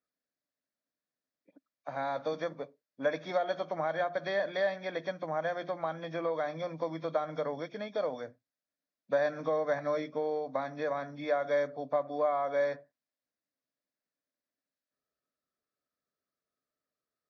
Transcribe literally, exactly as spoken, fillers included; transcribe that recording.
हाँ, तो जब लड़की वाले तो तुम्हारे यहाँ पे दे ले आएंगे, लेकिन तुम्हारे यहाँ भी तो मान्य जो लोग आएंगे उनको भी तो दान करोगे कि नहीं करोगे? बहन को, बहनोई को, भांजे भांजी आ गए, फूफा बुआ आ गए।